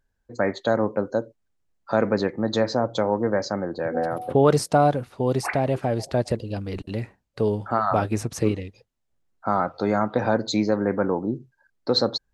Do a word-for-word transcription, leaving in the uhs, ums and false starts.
Five star hotel तक हर budget में जैसा आप चाहोगे वैसा मिल जाएगा यहाँ पे। फोर स्टार फोर स्टार या फाइव स्टार चलेगा मेरे लिए, तो हाँ बाकी सब सही रहेगा। हाँ तो यहाँ पे हर चीज़ अवेलेबल होगी। तो सबसे